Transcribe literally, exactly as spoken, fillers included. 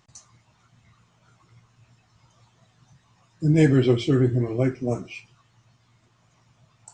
The neighbors are serving him a light lunch.